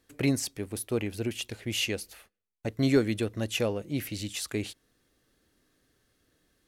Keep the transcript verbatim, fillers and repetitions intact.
В принципе, в истории взрывчатых веществ от нее ведет начало и физическая химия.